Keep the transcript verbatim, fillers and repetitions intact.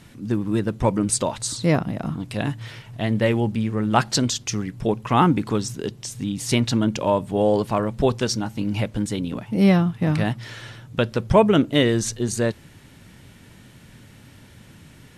the, where the problem starts. Yeah, yeah. Okay, and they will be reluctant to report crime because it's the sentiment of, well, if I report this, nothing happens anyway. Yeah, yeah. Okay, but the problem is, is that